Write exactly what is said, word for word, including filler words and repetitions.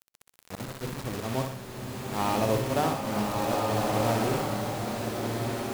Saludamos a la doctora.